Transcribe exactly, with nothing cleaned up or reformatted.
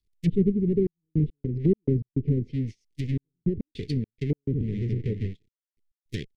Actually, I think the other reason his videos because he's he's pictures.